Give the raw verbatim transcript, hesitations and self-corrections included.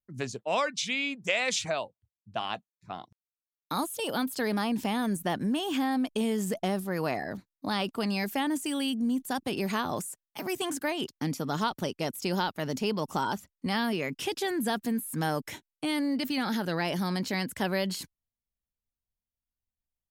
Visit r g dash help dot com. Allstate wants to remind fans that mayhem is everywhere. Like when your fantasy league meets up at your house. Everything's great until the hot plate gets too hot for the tablecloth. Now your kitchen's up in smoke. And if you don't have the right home insurance coverage,